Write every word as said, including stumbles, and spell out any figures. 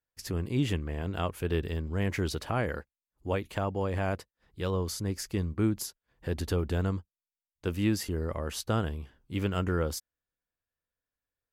to an Asian man outfitted in rancher's attire, white cowboy hat, yellow snakeskin boots, head-to-toe denim. The views here are stunning, even under a